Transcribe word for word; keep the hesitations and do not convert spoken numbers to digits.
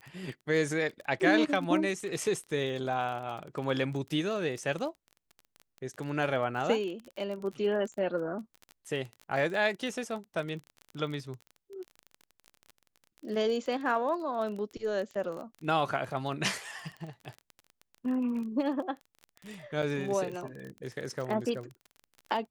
Pues eh, acá el jamón es, es este la como el embutido de cerdo, es como una rebanada. Sí, el embutido de cerdo. Sí, a- aquí es eso también, lo mismo. ¿Le dicen jamón o embutido de cerdo? No, ja- jamón. No, sí, sí, sí, Bueno, es, es jamón, es así jamón.